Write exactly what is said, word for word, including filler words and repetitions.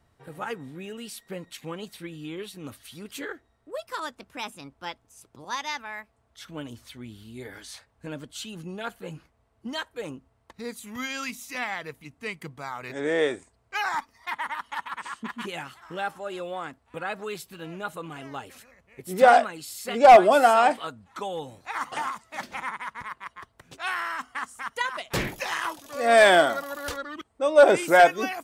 Have I really spent twenty-three years in the future? We call it the present, but splatover. twenty-three years, and I've achieved nothing. Nothing! It's really sad if you think about it. It is. Yeah, laugh all you want, but I've wasted enough of my life. It's you time got, I set you got one eye. a goal. Stop it! Yeah. Don't let her slap you.